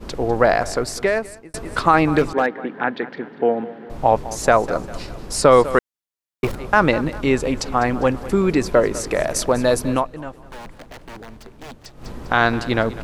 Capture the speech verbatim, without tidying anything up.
or rare. So scarce is kind of like the adjective form of seldom. So for example, famine is a time when food is very scarce, when there's not enough food for everyone to eat. And, you know,